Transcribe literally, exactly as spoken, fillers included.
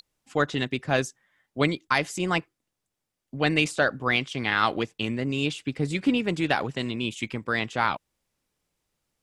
fortunate because when I've seen like when they start branching out within the niche, because you can even do that within the niche, you can branch out.